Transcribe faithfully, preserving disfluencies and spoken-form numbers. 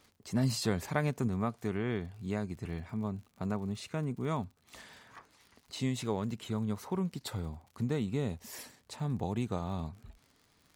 지난 시절 사랑했던 음악들을, 이야기들을 한번 만나보는 시간이고요. 지윤 씨가 원디 기억력 소름 끼쳐요. 근데 이게 참 머리가